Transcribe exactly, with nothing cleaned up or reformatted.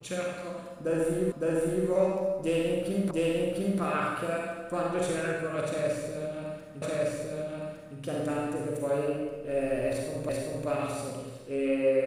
Certo, dal vivo, dal vivo dei Linkin, dei Linkin Park, quando c'era ancora Chester, Chester, il cantante che poi è scomparso. E